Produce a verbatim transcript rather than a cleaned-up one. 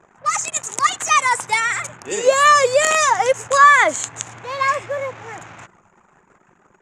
Flashing its lights at us, Dad! Yeah, yeah, it flashed! Dad, I was gonna